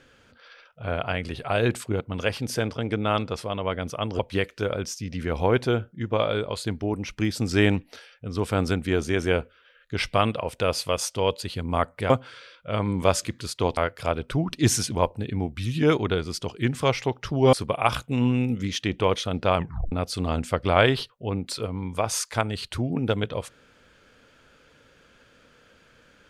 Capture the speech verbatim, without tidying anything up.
äh, eigentlich alt. Früher hat man Rechenzentren genannt. Das waren aber ganz andere Objekte als die, die wir heute überall aus dem Boden sprießen sehen. Insofern sind wir sehr, sehr gespannt auf das, was dort sich im Markt gab. Ähm, was gibt es dort gerade tut? Ist es überhaupt eine Immobilie oder ist es doch Infrastruktur zu beachten? Wie steht Deutschland da im nationalen Vergleich? Und ähm, was kann ich tun, damit auf